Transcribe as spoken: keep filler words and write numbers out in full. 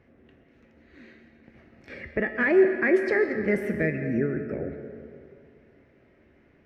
But I, I started this about a year ago.